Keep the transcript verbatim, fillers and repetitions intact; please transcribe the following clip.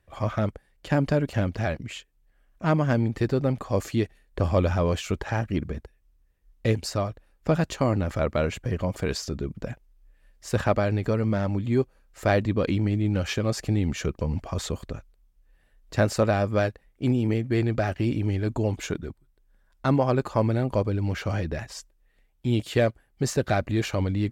ها هم کمتر و کمتر میشه. اما همین تعدادم کافیه تا حال و هواش رو تغییر بده. امسال فقط چهار نفر براش پیغام فرستاده بودن. سه خبرنگار معمولی و فردی با ایمیلی ناشناس که نمیشد با اون پاسخ داد. چند سال اول این ایمیل بین بقیه ایمیل گم شده بود. اما حالا کاملا قابل مشاهده است. این یکی هم مثل قبلی شامل یک